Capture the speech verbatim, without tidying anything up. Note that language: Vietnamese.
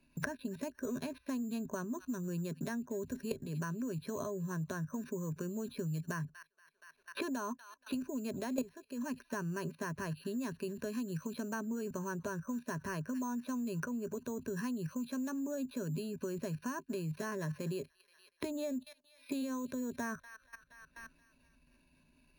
Các chính sách cưỡng ép xanh nhanh quá mức mà người Nhật đang cố thực hiện để bám đuổi châu Âu hoàn toàn không phù hợp với môi trường Nhật Bản. Trước đó, chính phủ Nhật đã đề xuất kế hoạch giảm mạnh xả thải khí nhà kính tới hai nghìn không trăm ba mươi và hoàn toàn không xả thải carbon trong nền công nghiệp ô tô từ hai nghìn không trăm năm mươi trở đi với giải pháp đề ra là xe điện. Tuy nhiên, xê e ô Toyota